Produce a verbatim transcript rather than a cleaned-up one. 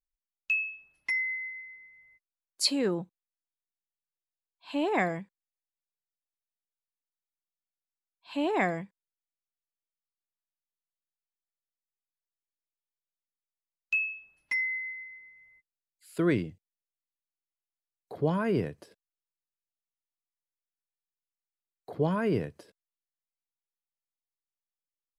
two. Hair, hair. three. Quiet, quiet.